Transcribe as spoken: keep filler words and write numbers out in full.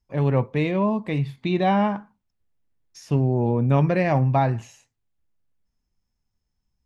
Europeo que inspira su nombre a un vals.